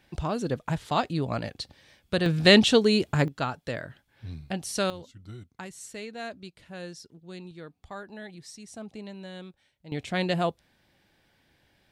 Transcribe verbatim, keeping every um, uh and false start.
positive. I fought you on it, but eventually I got there. Mm. And so yes, you did. I say that because when your partner, you see something in them and you're trying to help,